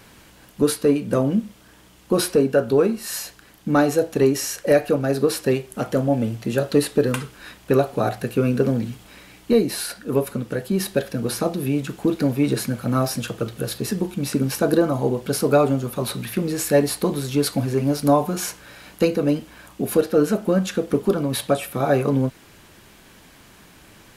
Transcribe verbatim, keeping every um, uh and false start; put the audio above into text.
Gostei da um, gostei da dois, mas a três é a que eu mais gostei até o momento. E já estou esperando pela quarta, que eu ainda não li. E é isso, eu vou ficando por aqui, espero que tenham gostado do vídeo, curtam o vídeo, assinem o canal, assinem o Chapéu do Presto no Facebook, me sigam no Instagram, arroba Pressogaldi, onde eu falo sobre filmes e séries todos os dias com resenhas novas. Tem também o Fortaleza Quântica, procura no Spotify ou no